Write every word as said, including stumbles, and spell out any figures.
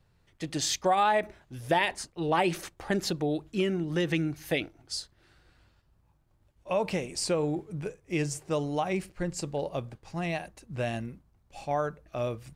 to describe that life principle in living things. Okay, so the, is the life principle of the plant then part of